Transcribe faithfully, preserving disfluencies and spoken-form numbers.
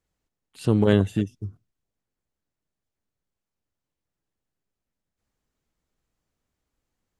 Son buenas, sí, sí.